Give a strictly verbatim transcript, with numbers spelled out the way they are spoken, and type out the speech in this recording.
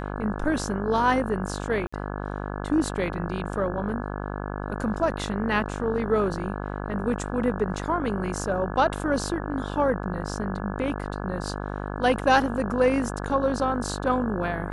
in person lithe and straight, too straight indeed for a woman, a complexion naturally rosy, and which would have been charmingly so, but for a certain hardness and bakedness, like that of the glazed colors on stoneware,